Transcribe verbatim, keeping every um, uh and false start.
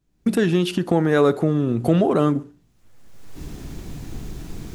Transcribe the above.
Muita gente que come ela com, com morango.